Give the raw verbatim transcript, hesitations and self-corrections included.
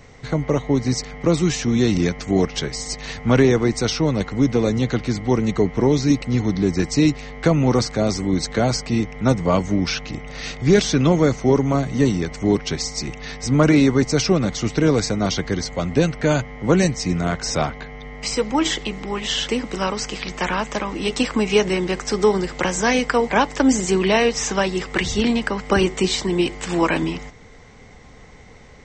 праходзіць праз усю яе творчасць. Марыя Вайцашонак выдала некалькі зборнікаў прозы і кнігу для дзяцей, каму расказваюць казкі на два вушкі. Вершы — новая форма яе творчасці. З Марыяй Вайцашонак сустрэлася наша карэспандэнтка Валянціна Аксак. Все больш і больш тых беларускіх літаратараў, якіх мы ведаем як цудоўных празаікаў, раптам здзіўляюць сваіх прыхільнікаў паэтычнымі творамі.